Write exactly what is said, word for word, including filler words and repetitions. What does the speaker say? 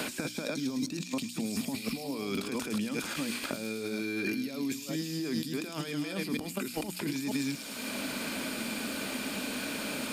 Sasha Ivantich qui sont franchement euh, très très bien. Il euh, y a aussi Guitare et Mère, je pense que je pense que je les ai